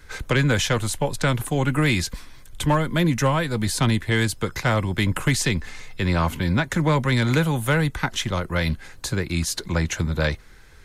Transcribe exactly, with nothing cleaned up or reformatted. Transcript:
but in those sheltered spots down to four degrees. Tomorrow, mainly dry, there'll be sunny periods, but cloud will be increasing in the afternoon. That could well bring a little very patchy light rain to the east later in the day.